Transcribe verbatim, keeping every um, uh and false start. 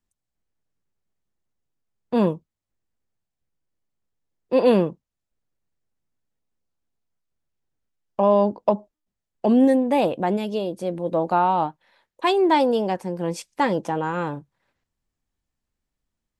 응, 응, 응. 어, 어, 없는데, 만약에 이제 뭐 너가 파인다이닝 같은 그런 식당 있잖아.